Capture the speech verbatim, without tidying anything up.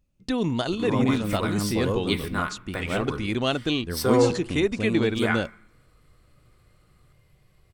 ഏറ്റവും നല്ല രീതിയിൽ സർവീസ് ചെയ്യാൻ പോകുന്നു. നിങ്ങളുടെ തീരുമാനത്തിൽ നിങ്ങൾക്ക് ഖേദിക്കേണ്ടി വരില്ലെന്ന്